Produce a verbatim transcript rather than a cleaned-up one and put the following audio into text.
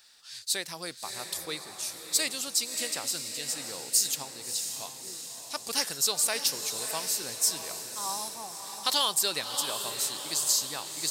所以他会把它推回去。所以就是说，今天假设你今天是有痔疮的一个情况，他不太可能是用塞球球的方式来治疗。哦，他通常只有两个治疗方式，一个是吃药，一个是